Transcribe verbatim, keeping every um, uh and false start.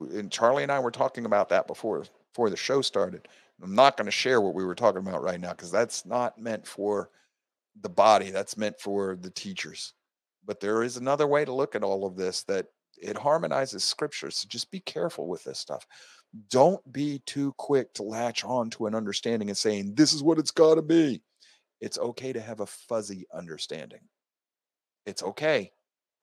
and Charlie and I were talking about that before before the show started. I'm not going to share what we were talking about right now because that's not meant for the body. That's meant for the teachers. But there is another way to look at all of this, that it harmonizes scripture. So just be careful with this stuff. Don't be too quick to latch on to an understanding and saying, this is what it's got to be. It's okay to have a fuzzy understanding. It's okay.